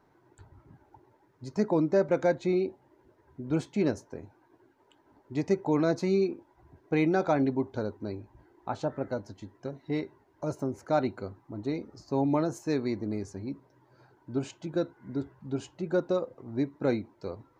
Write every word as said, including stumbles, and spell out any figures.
जिथे कोणत्याही प्रकारची दृष्टी नसते, जिथे कोणाचीही प्रेरणा कारणीभूत ठरत नाही, अशा प्रकारचं चित्त हे असंस्कारिक म्हणजे सौमनस्य वेदनेसहित दृष्टिगत दृष्टिगत विप्रयुक्त